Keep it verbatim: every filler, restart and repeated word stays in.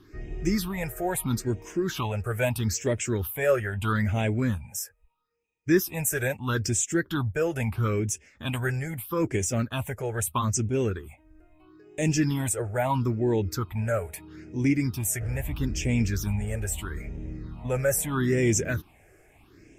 These reinforcements were crucial in preventing structural failure during high winds. This incident led to stricter building codes and a renewed focus on ethical responsibility. Engineers around the world took note, leading to significant changes in the industry. Le Messurier's